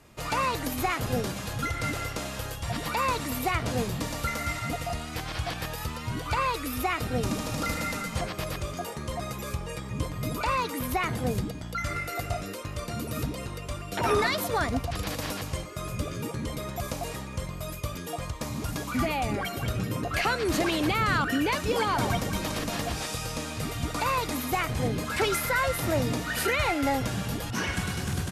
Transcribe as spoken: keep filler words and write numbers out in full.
Exactly. Exactly. Exactly. Exactly. Nice one. There. Come to me now, Nebula. Exactly. Precisely. Friend.